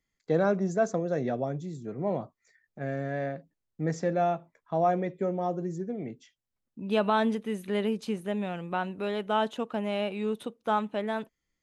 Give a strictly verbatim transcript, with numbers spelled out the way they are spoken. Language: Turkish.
Genelde izlersem o yüzden yabancı izliyorum ama e, mesela How I Met Your Mother izledin mi hiç? Yabancı dizileri hiç izlemiyorum. Ben böyle daha çok hani YouTube'dan falan